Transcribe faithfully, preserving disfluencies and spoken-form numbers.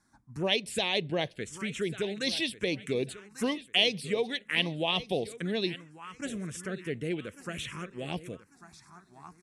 Brightside Breakfast, Bright featuring delicious breakfast. baked goods, fruit, eggs, yogurt, and waffles. And really, who doesn't want to start their day with a fresh hot waffle?